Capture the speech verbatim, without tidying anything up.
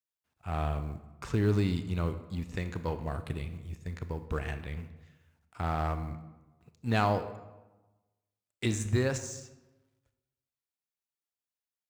Um, clearly, you know, you think about marketing, you think about branding. Um, now, is this